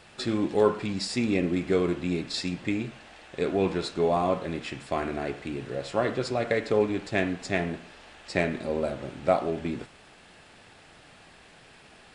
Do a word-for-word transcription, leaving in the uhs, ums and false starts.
to O R P C and we go to D H C P, it will just go out and it should find an I P address, right? Just like I told you, ten, ten, ten, eleven. That will be the